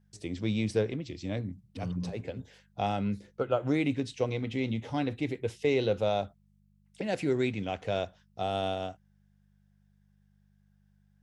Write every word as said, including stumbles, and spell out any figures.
we use the images, you know, we have mm-hmm. them taken, um, but like really good, strong imagery, and you kind of give it the feel of a, you know, if you were reading like a, uh,